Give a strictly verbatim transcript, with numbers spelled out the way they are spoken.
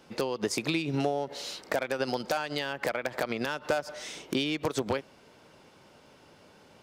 de ciclismo, carreras de montaña, carreras caminatas y por supuesto